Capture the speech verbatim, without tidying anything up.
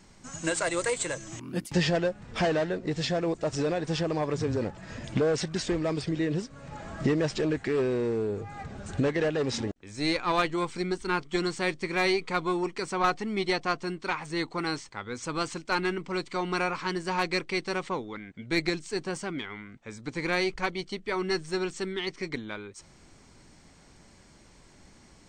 ነፃ ሊወጣ ይችላል የተሻለ ኃይል አለን የተሻለ ወጣት ዘናል የተሻለ ማህበረሰብ ዘናል ለስድስት ወይም ለአምስት ሚሊዮን ህዝብ የሚያስጨንቅ ነገር ያለ አይመስልኝ እዚ አዋጅ ወፍሪ መጽናት ጆኖሳይድ ትግራይ ከበውልቀ ሰባትን ሚዲያታትን ጥራህ ዘይኮነስ ከበሰባ ስልጣንን ፖለቲካው መራርሃን ዘሃገር ከይተረፈውን በግልጽ ተሰምዑ ህዝብ ትግራይ ካብ ኢትዮጵያውነት ዝብል ስምዒት ከግላል